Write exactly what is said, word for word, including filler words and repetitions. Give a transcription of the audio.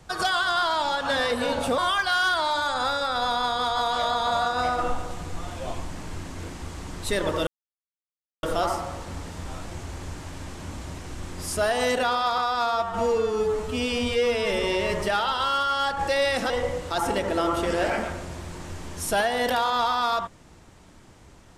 नहीं छोड़ा शेर बतौर खास सैराब किए जाते हैं हासिल कलाम शेर है सैराब